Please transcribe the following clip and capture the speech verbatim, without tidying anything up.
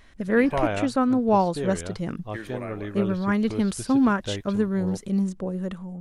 The very Fire pictures on the walls rested him. They reminded him so much of the rooms in his boyhood home.